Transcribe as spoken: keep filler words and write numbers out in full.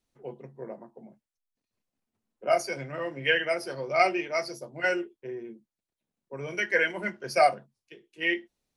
otros programas como este. Gracias de nuevo, Miguel. Gracias, Odali. Gracias, Samuel. Eh, ¿Por dónde queremos empezar? ¿Qué, qué,